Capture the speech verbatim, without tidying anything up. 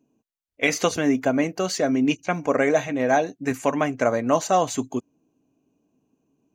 Estos medicamentos se administran por regla general de forma intravenosa o subcutánea.